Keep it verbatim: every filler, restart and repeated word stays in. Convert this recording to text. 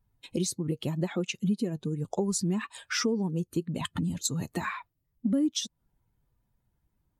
республикада хоч литературе қоғысмях шолометик бәқнер зуэтах. Бэйдж